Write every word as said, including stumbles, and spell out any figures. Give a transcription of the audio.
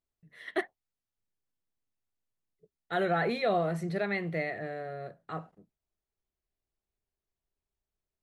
Allora, io sinceramente, eh, a-